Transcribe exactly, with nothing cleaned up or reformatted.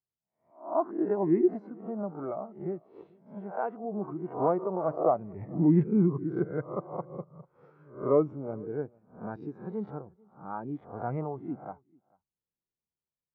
아, 근데 내가 왜 이렇게 슬퍼했나 몰라. 얘 사실 따지고 보면 그렇게 좋아했던 것 같지도 않은데 뭐 이런 거 있어요. 그런 순간들을 마치 사진처럼 많이 저장해 놓을 수 있다.